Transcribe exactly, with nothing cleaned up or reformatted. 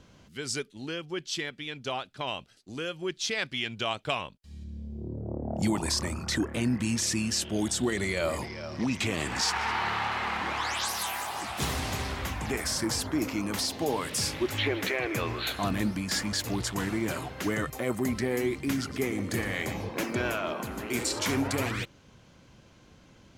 Visit live with champion dot com. live with champion dot com. You're listening to N B C Sports Radio. Weekends. This is Speaking of Sports with Jim Daniels on N B C Sports Radio, where every day is game day. And now, it's Jim Daniels.